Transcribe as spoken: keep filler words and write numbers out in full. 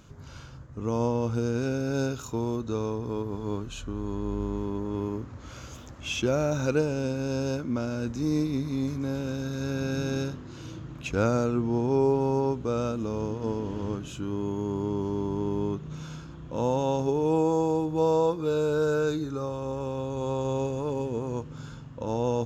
راه خدا شد شهر مدینه، کرب و بلا شد آه و ویلا.